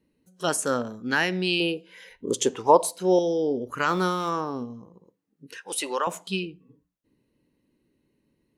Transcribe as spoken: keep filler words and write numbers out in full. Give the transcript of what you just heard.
Това са наеми, счетоводство, охрана, осигуровки.